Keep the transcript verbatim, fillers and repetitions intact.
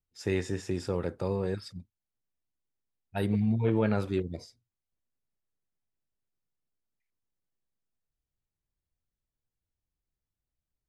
Sí, sí, sí, sobre todo eso. Hay muy buenas vibras.